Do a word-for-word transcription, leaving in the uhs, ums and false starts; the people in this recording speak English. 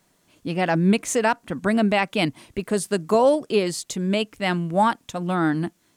You got to mix it up to bring them back in because the goal is to make them want to learn